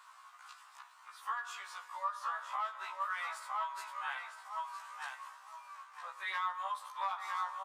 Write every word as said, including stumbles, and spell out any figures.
These virtues, of course, are hardly praised amongst men, but they are most blessed.